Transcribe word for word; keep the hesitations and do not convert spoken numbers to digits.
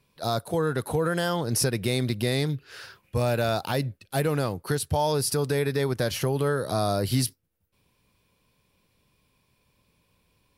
uh, quarter to quarter now instead of game to game. But uh, I I don't know. Chris Paul is still day to day with that shoulder. Uh, he's